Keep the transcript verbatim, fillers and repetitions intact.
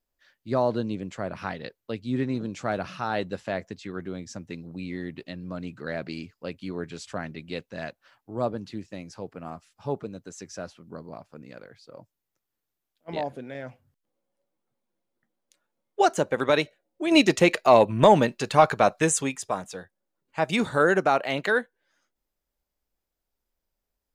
y'all didn't even try to hide it. Like you didn't even try to hide the fact that you were doing something weird and money grabby. Like you were just trying to get that rubbing two things, hoping off, hoping that the success would rub off on the other. So I'm yeah. off it now. What's up, everybody? We need to take a moment to talk about this week's sponsor. Have you heard about Anchor?